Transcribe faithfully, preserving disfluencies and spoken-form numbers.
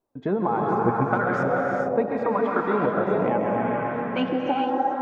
legitimize the Confederacy. Thank you so much for being with us, Anne. Thank you so much.